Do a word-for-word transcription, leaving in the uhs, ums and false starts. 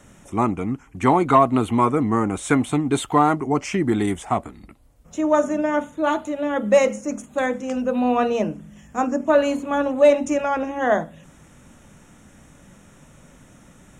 London, Joy Gardner's mother, Myrna Simpson, described what she believes happened. She was in her flat in her bed six thirty in the morning, and the policeman went in on her.